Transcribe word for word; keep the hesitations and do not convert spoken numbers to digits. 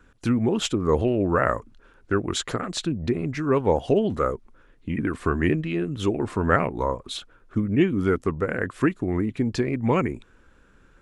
Through most of the whole route, there was constant danger of a holdup, either from Indians or from outlaws, who knew that the bag frequently contained money.